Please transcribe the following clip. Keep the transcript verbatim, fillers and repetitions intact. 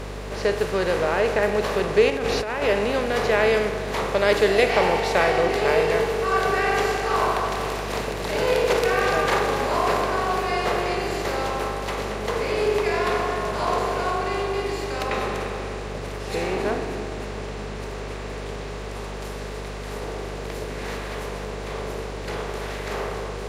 Zetten voor de wijk. Hij moet voor het been opzij en niet omdat jij hem vanuit je lichaam opzij wil krijgen. Zeven.